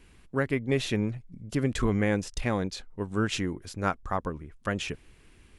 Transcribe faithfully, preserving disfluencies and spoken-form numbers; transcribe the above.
Recognition given to a man's talent or virtue is not properly friendship.